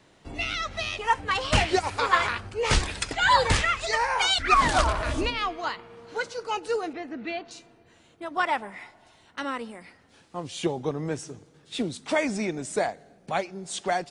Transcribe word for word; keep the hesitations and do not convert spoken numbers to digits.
Now, bitch! Get off my hair, you slut! No, not in the face! Now what? What you gonna do, invisible bitch? Yeah, whatever. I'm out of here. I'm sure gonna miss her. She was crazy in the sack, biting, scratching.